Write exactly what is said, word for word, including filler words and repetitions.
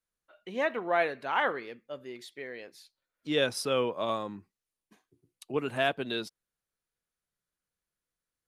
he had to write a diary of, of the experience. Yeah. So um, what had happened is